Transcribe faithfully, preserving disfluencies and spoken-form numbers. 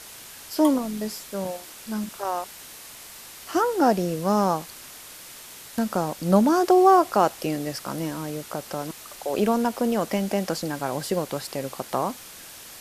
そうなんですよ。なんか、ハンガリーは、なんか、ノマドワーカーっていうんですかね、ああいう方。なんかこう、いろんな国を転々としながらお仕事してる方